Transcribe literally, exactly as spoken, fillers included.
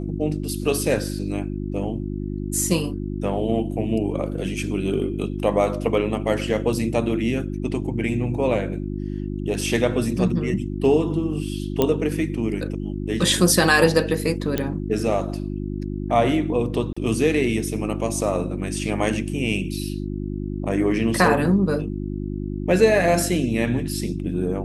por conta dos processos, né? Então, Sim. então como a, a gente, eu, eu trabalho, trabalho na parte de aposentadoria, que eu estou cobrindo um colega. E chega a aposentadoria de Uhum. todos, toda a prefeitura. Então, Os desde, funcionários da prefeitura. exato. Aí eu, tô, eu zerei a semana passada, mas tinha mais de quinhentos. Aí hoje não saiu. Caramba. Mas é, é assim, é muito simples. É